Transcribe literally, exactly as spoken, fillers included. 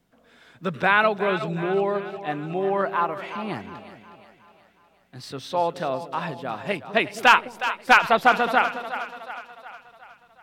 The battle grows more and more out of hand. And so Saul tells Ahijah, hey, hey, stop, stop, stop, stop, stop, stop, stop.